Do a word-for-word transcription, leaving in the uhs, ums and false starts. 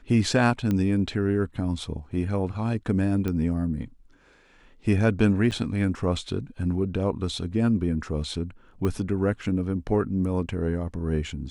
He sat in the Interior Council. He held high command in the army. He had been recently entrusted, and would doubtless again be entrusted, with the direction of important military operations.